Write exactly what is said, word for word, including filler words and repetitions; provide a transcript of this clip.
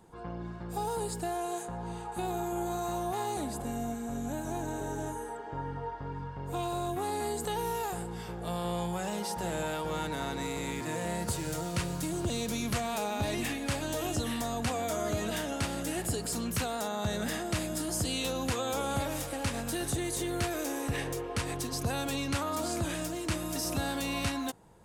Always there, you're always there. Always there, always there when I needed you. You may be right, wasn't my world. It took some time to see your worth, to treat you right. Just let me know.